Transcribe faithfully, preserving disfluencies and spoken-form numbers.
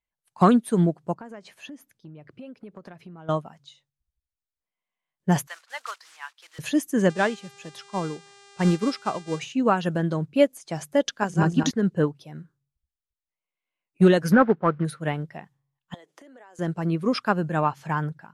W końcu mógł pokazać wszystkim, jak pięknie potrafi malować. Następnego dnia, kiedy wszyscy zebrali się w przedszkolu, pani wróżka ogłosiła, że będą piec ciasteczka z magicznym pyłkiem. Julek znowu podniósł rękę, ale tym razem pani wróżka wybrała Franka.